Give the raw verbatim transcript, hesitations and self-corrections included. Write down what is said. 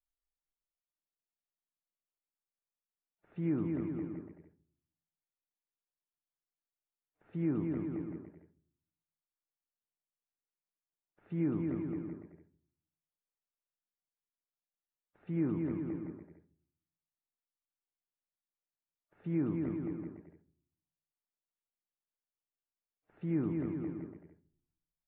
fugue, fugue, fugue, fugue, fugue, fugue,